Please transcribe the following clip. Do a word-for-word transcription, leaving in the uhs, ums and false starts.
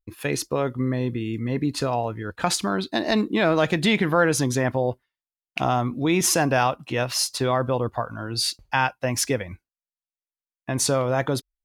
Facebook, maybe, maybe to all of your customers. And, and you know, like a Deconvert as an example, um, we send out gifts to our builder partners at Thanksgiving. And so that goes